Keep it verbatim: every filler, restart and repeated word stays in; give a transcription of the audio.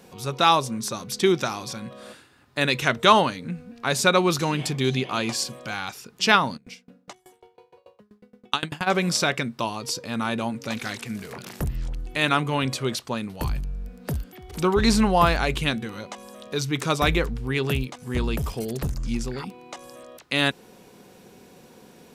subs, a thousand subs, two thousand, and it kept going. I said I was going to do the ice bath challenge. I'm having second thoughts, and I don't think I can do it. And I'm going to explain why. The reason why I can't do it is because I get really, really cold easily. And